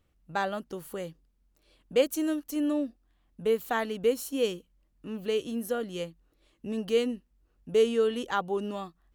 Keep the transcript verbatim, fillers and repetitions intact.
balon tofue betinu-tinu befali besie mvle inzoliye ningen beyoli abonuan